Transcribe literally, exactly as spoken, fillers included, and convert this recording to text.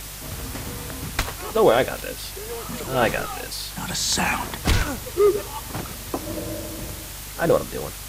Don't worry, I got this. I got this. Not a sound. I know what I'm doing.